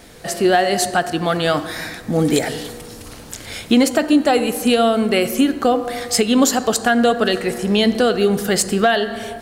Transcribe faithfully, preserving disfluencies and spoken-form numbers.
Las ciudades patrimonio mundial. Y en esta quinta edición de Circo seguimos apostando por el crecimiento de un festival